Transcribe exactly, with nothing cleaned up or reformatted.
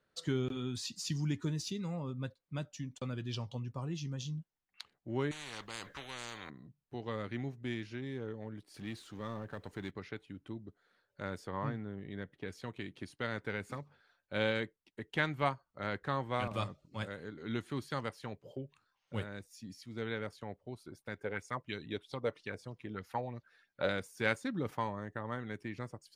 Parce que si, si vous les connaissiez, non, Matt, Matt tu en avais déjà entendu parler, j'imagine? Oui, ben pour, euh, pour euh, Remove B G, euh, on l'utilise souvent hein, quand on fait des pochettes YouTube. Euh, c'est vraiment mm. une, une application qui est, qui est super intéressante. Euh, Canva, euh, Canva, Canva euh, ouais. euh, le fait aussi en version pro. Oui. Euh, si, si vous avez la version pro, c'est, c'est intéressant. Puis il y, y a toutes sortes d'applications qui le font. Là. Euh, c'est assez bluffant hein, quand même, l'intelligence artificielle